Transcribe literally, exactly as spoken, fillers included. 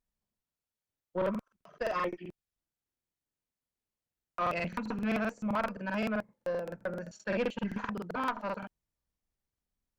ولما يعني خمسة في المية بس موارد ان هي ما تستجيبش لحد قدامها فتروح